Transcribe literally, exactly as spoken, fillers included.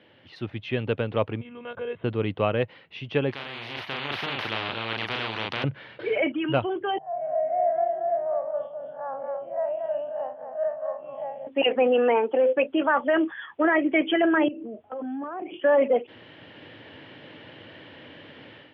și suficiente pentru a primi lumea care este doritoare și cele care există nu sunt la, la nivel european. Din da. punctul eveniment, respectiv avem una dintre cele mai mari săli de